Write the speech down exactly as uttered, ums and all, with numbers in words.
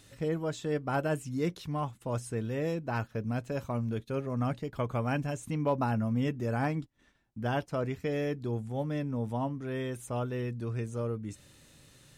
خیر باشه. بعد از یک ماه فاصله در خدمت خانم دکتر روناک کاکاوند هستیم با برنامه درنگ در تاریخ دوم نوامبر سال دو هزار و بیست.